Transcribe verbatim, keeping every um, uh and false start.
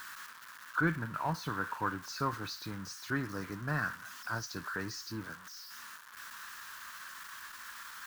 Goodman also recorded Silverstein's Three-Legged Man, as did Ray Stevens.